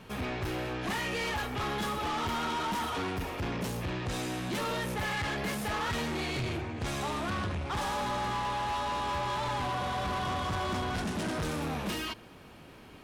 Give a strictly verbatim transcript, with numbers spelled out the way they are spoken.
Hang it up on the wall. You will stand beside me, or I'm all